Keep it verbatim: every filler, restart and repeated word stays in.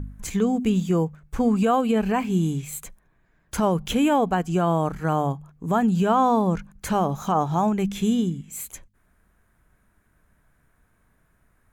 مطلوبی و پویای رهیست، تا که یابد یار را وان یار تا خواهان کیست.